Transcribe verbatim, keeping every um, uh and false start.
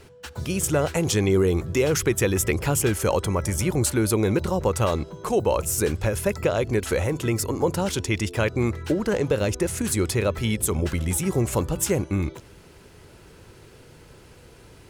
Giesler Engineering, der Spezialist in Kassel für Automatisierungslösungen mit Robotern. Cobots sind perfekt geeignet für Handlings- und Montagetätigkeiten oder im Bereich der Physiotherapie zur Mobilisierung von Patienten.